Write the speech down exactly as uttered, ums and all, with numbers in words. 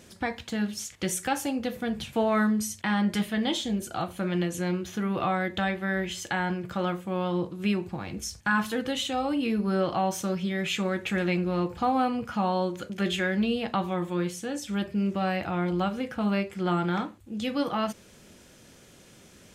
perspectives, discussing different forms and definitions of feminism through our diverse and colorful viewpoints. After the show, you will also hear a short trilingual poem called The Journey of Our Voices, written by our lovely colleague Lana. You will also